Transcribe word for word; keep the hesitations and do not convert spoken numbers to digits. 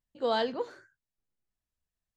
o algo.